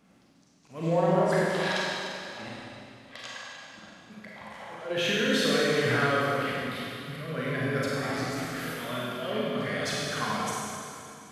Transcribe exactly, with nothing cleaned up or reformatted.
One more. A shooter, so I do have